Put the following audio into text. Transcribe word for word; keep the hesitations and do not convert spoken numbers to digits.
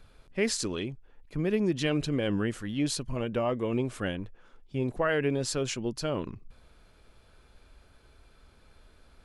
Hastily committing the gem to memory for use upon a dog-owning friend, he inquired in a sociable tone,